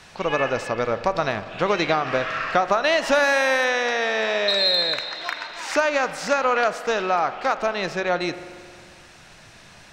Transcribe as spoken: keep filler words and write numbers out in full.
Ancora per la testa per Patanè, gioco di gambe, Catanese, sei a zero Real Stella, Catanese realizza.